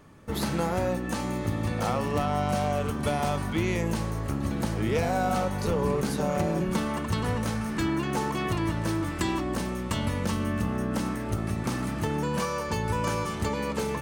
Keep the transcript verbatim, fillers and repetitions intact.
Tonight I lied about being the outdoor type.